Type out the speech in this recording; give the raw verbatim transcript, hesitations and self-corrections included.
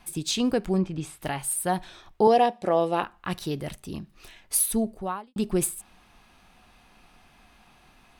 Questi cinque punti di stress, ora prova a chiederti su quali di questi